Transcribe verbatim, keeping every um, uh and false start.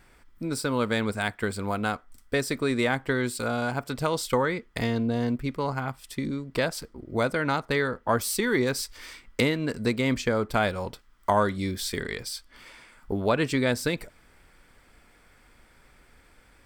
In the similar vein with actors and whatnot, basically the actors uh, have to tell a story, and then people have to guess whether or not they are, are serious in the game show titled Are You Serious? What did you guys think?